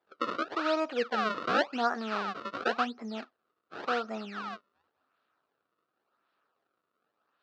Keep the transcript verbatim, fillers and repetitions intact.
situated within the Fourth Mountain Range of southern Pennsylvania.